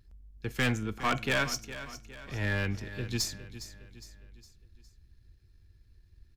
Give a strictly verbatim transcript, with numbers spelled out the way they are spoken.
they're fans of the podcast, and it just